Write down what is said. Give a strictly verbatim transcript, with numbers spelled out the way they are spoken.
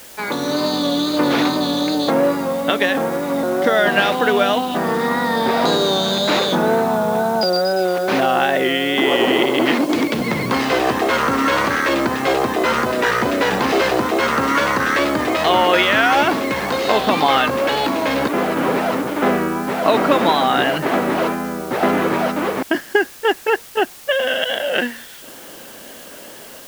Okay, turning out pretty well. Nice. Oh yeah? Oh come on. Oh come on.